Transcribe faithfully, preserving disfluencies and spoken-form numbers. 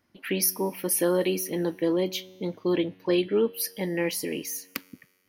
There are many preschool facilities in the village, including playgroups and nurseries.